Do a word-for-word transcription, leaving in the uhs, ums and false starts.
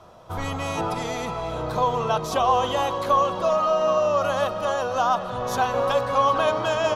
Finiti con la gioia e col dolore della gente come me.